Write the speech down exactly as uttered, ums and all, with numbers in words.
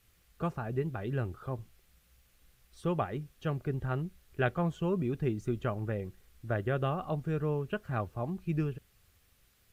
Có phải đến bảy lần không? Số bảy trong Kinh Thánh là con số biểu thị sự trọn vẹn, và do đó ông Phêrô rất hào phóng khi đưa ra